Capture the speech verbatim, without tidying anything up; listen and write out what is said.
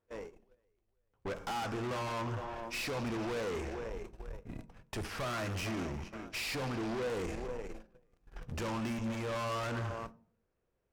where I belong. Show me the way to find you. Show me the way. Don't lead me on.